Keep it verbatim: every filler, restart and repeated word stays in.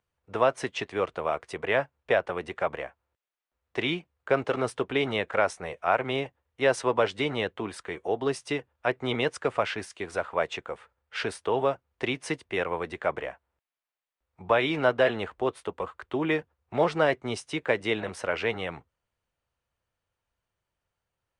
двадцать четвёртого октября — пятого декабря. три. Контрнаступление Красной армии и освобождение Тульской области от немецко-фашистских захватчиков шестого — тридцать первого декабря. Бои на дальних подступах к Туле можно отнести к отдельным сражениям